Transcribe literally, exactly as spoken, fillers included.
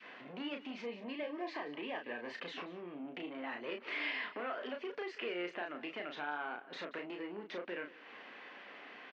dieciséis mil euros al día, la verdad es que es un dineral, ¿eh? Bueno, lo cierto es que esta noticia nos ha sorprendido y mucho, pero